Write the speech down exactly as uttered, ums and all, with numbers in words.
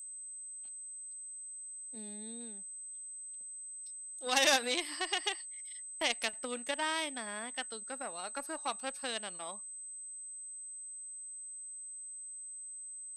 อืม ไว้แบบนี้ แต่การ์ตูนก็ได้นะ การ์ตูนก็แบบว่า ก็เพื่อความเพลิดเพลินอะเนาะ